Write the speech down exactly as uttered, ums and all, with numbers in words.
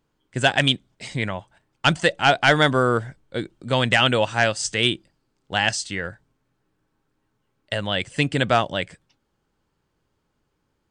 Because, I, I mean, you know, I'm th- I, I remember going down to Ohio State last year and, like, thinking about, like,